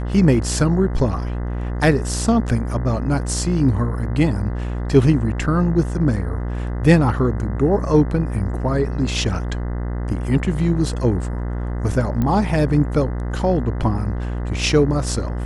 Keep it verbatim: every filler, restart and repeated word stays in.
he made some reply, added something about not seeing her again till he returned with the mayor. Then I heard the door open and quietly shut. The interview was over, without my having felt called upon to show myself.